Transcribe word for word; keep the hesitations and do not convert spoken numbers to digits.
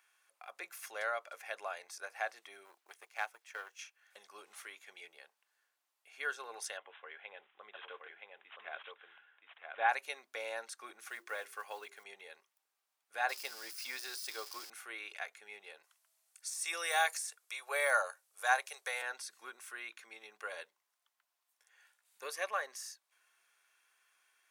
a big flare-up of headlines that had to do with the Catholic Church and gluten-free communion. Here's a little sample for you. Hang on, let me just open you. Hang on, these tabs. Open these tabs. Vatican bans gluten-free bread for Holy Communion. Vatican refuses to go gluten-free at communion. Celiacs, beware. Vatican bans gluten-free communion bread. Those headlines,